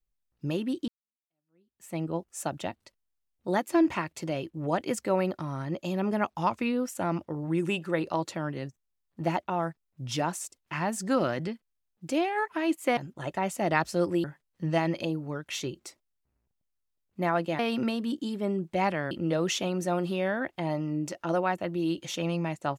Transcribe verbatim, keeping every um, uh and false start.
maybe even every single subject. Let's unpack today what is going on, and I'm going to offer you some really great alternatives that are just as good, dare I say, like I said, absolutely, than a worksheet. Now again, maybe even better, no shame zone here, and otherwise I'd be shaming myself